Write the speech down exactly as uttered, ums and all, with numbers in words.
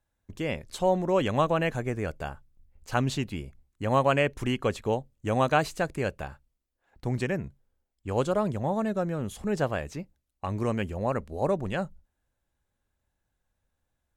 함께 처음으로 영화관에 가게 되었다. 잠시 뒤 영화관에 불이 꺼지고 영화가 시작되었다. 동재는 여자랑 영화관에 가면 손을 잡아야지. 안 그러면 영화를 뭐하러 보냐?